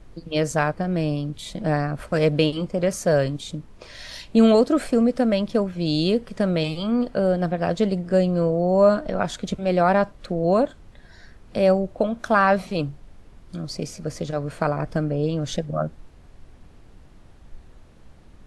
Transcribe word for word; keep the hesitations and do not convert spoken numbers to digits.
Exatamente. É, foi é bem interessante. E um outro filme também que eu vi, que também, ah, na verdade, ele ganhou, eu acho que de melhor ator, é o Conclave. Não sei se você já ouviu falar também, ou chegou a...